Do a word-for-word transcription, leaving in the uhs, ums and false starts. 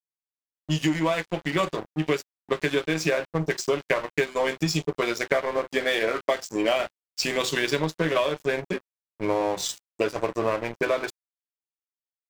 y yo iba de copiloto, y pues lo que yo te decía del contexto del carro, que es noventa y cinco, pues ese carro no tiene airbags ni nada. Si nos hubiésemos pegado de frente, nos, desafortunadamente la